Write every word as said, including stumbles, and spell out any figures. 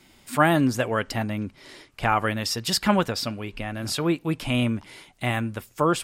friends that were attending Calvary, and they said, just come with us some weekend. And so we, we came, and the first